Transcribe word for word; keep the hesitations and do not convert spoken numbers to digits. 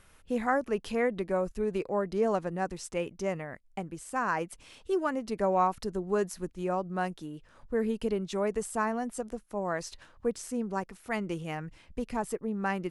He hardly cared to go through the ordeal of another state dinner, and besides, he wanted to go off to the woods with the old monkey, where he could enjoy the silence of the forest, which seemed like a friend to him because it reminded